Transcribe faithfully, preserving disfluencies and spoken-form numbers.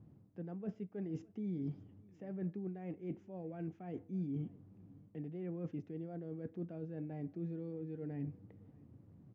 the number sequence is T seven two nine eight four one five E and the date of birth is twenty one November two thousand and nine two zero zero nine